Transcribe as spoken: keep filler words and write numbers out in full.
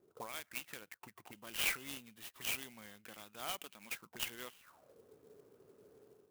Москва, Питер — это какие-то такие большие недостижимые города, потому что ты живешь